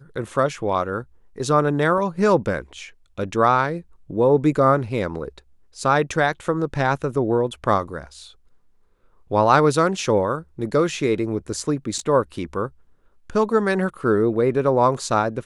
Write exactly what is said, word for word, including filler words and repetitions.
and fresh water is on a narrow hill bench, a dry, woe-begone hamlet, sidetracked from the path of the world's progress. While I was on shore, negotiating with the sleepy storekeeper, Pilgrim and her crew waited alongside the